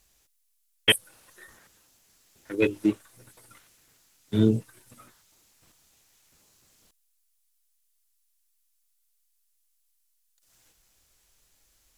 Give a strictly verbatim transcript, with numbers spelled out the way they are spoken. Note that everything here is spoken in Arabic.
الحاجات دي. مم.